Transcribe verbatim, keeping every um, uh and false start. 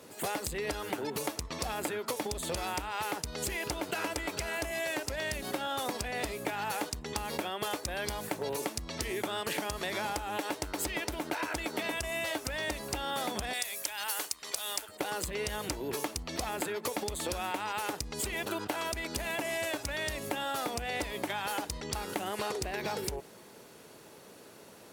Fazer amor, fazer o que eu for suar. Se tu tá me querendo, então vem cá. A cama pega fogo e vamos chamegar. Se tu tá me querendo, então vem cá. Vamos fazer amor, fazer o que eu for suar. Se tu tá me querendo, então vem cá. A cama pega fogo.